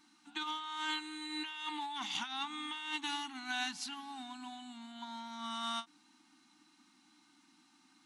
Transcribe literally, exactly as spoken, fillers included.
أن محمد رسول الله